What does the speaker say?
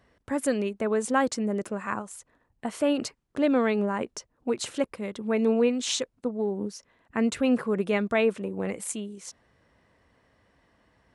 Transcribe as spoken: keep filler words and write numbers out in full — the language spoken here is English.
Presently there was light in the little house, a faint, glimmering light, which flickered when the wind shook the walls, and twinkled again bravely when it ceased.